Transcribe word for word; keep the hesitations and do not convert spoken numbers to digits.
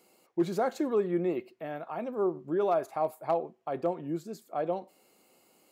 which is actually really unique. And I never realized how, how I don't use this. I don't,